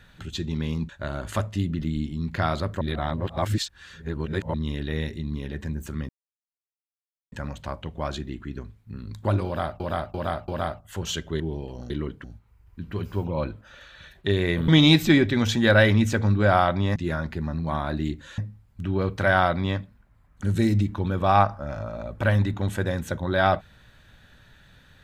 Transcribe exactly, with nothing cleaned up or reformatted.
procedimenti uh, fattibili in casa, proveranno l'Office e il miele, il miele tendenzialmente è uno stato quasi liquido. Mm. Qualora ora, ora, ora fosse quello, quello il, tuo, il, tuo, il tuo goal. E, come inizio io ti consiglierei inizia con due arnie, anche manuali, due o tre arnie, vedi come va, uh, prendi confidenza con le app.